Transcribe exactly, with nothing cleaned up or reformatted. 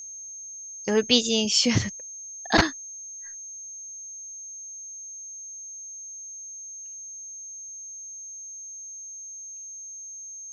就是毕竟学的，